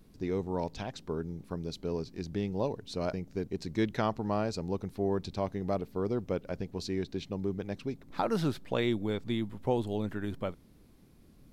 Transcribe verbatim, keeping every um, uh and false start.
the overall tax burden from this bill is, is being lowered. So I think that it's a good compromise. I'm looking forward to talking about it further, but I think we'll see additional movement next week. How does this play with the proposal introduced by the